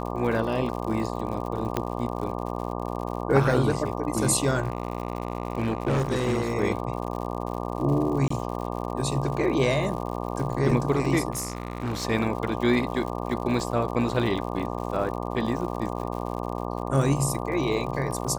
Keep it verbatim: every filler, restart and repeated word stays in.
¿Cómo era la del quiz? Yo me acuerdo un poquito. Los grados de factorización. ¿Cómo fue? De... Uy, yo siento que bien. ¿Tú qué, yo me acuerdo que, dices? No sé, no me acuerdo. Yo, yo, yo cómo estaba cuando salí del quiz. ¿Estaba feliz o triste? No, dijiste que bien, que habías pasado